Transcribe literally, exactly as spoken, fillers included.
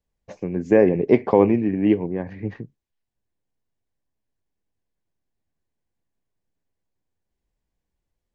اصلا ازاي يعني؟ ايه القوانين اللي ليهم يعني؟